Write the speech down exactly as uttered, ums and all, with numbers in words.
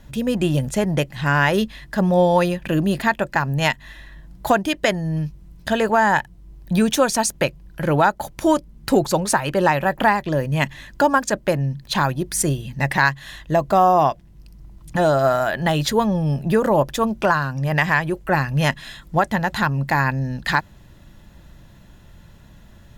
ที่ไม่ดีอย่างเช่นเด็กหายขโมยหรือมีฆาตกรรมเนี่ยคนที่เป็นเขาเรียกว่า usual suspect หรือว่าผู้ถูกสงสัยเป็นรายแรกๆเลยเนี่ยก็มักจะเป็นชาวยิปซีนะคะแล้วก็ในช่วงยุโรปช่วงกลางเนี่ยนะคะยุคกลางเนี่ยวัฒนธรรมการค้า